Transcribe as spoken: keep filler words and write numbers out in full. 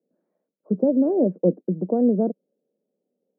Хоча, знаєш, от буквально зараз